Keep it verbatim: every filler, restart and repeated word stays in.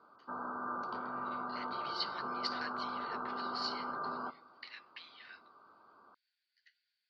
La division administrative la plus ancienne connue est la Pive.